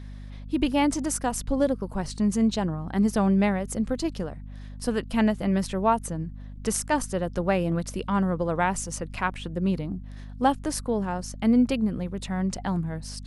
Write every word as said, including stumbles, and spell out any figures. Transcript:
He began to discuss political questions in general and his own merits in particular, so that Kenneth and Mister Watson, disgusted at the way in which the Honorable Erastus had captured the meeting, left the schoolhouse and indignantly returned to Elmhurst.